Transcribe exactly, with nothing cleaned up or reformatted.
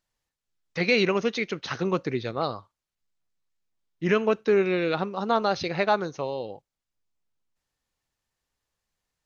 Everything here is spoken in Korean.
되게 이런 거 솔직히 좀 작은 것들이잖아. 이런 것들을 한- 하나하나씩 해가면서